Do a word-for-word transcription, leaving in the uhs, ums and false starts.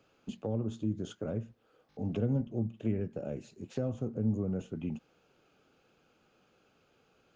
munisipale bestuurder skryf om dringend optrede te eis. Excelsior inwoners verdien